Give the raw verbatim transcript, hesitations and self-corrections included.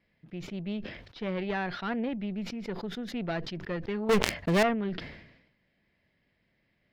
PCB Shahryar Khan ने BBC से खुसूसी बातचीत करते हुए गैर मुल्की